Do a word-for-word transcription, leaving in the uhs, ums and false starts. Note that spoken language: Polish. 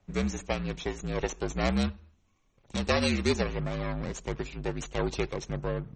dym zostanie przez nie rozpoznany. No dalej już wiedzą, że mają z tego środowiska uciekać, no bo